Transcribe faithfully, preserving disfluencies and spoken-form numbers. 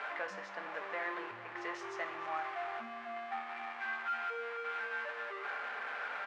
ecosystem that barely exists anymore.